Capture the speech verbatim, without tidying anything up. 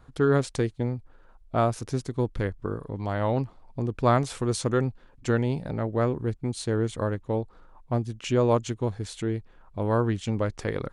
author has taken a statistical paper of my own on the plans for the Southern Journey and a well-written serious article on the geological history of our region by Taylor.